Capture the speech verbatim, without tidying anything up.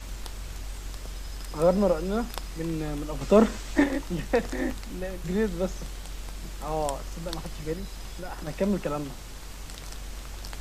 غيرنا رأينا من من افاتار لا جريد بس. اه تصدق ما خدتش بالي. لا احنا نكمل كلامنا.